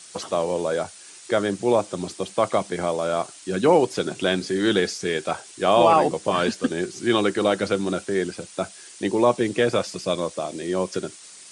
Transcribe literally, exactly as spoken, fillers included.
kakkostauolla ja kävin pulattamassa tuossa takapihalla ja, ja joutsenet lensi yli siitä ja aurinko wow. paistoi, niin siinä oli kyllä aika semmoinen fiilis, että niin kuin Lapin kesässä sanotaan, niin joutsenet